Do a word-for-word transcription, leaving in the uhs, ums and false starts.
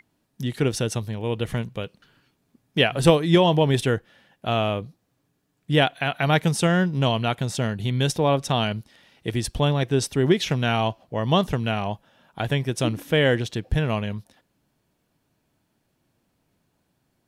you could have said something a little different, but yeah. So Johan Bouwmeester, uh, yeah, a- am I concerned? No, I'm not concerned. He missed a lot of time. If he's playing like this three weeks from now or a month from now, I think it's unfair just to pin it on him.